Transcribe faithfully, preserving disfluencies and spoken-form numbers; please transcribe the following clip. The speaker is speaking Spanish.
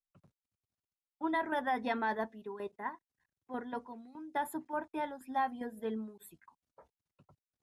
Una rueda llamada pirueta, por lo común da soporte a los labios del músico.